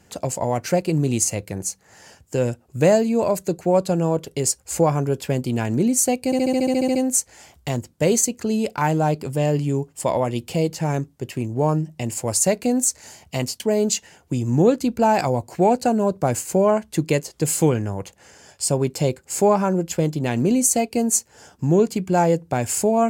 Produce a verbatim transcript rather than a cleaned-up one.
of our track in milliseconds. The value of the quarter note is four hundred twenty-nine milliseconds, and basically I like a value for our decay time between one and four seconds, and range we multiply our quarter note by four to get the full note. So we take four hundred twenty-nine milliseconds, multiply it by four,